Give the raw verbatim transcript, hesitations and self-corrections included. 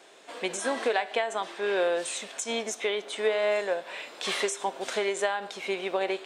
Mais disons que la case un peu euh, subtile, spirituelle, euh, qui fait se rencontrer les âmes, qui fait vibrer les